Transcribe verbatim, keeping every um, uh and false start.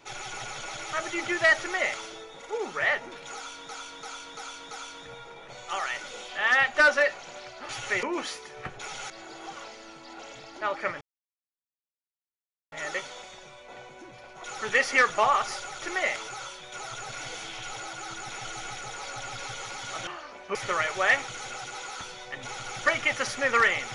Why would you do that to me? Ooh, red. Alright. That does it. Boost. That'll come in handy. For this here boss, to me. Boost the right way. And break it to smithereens.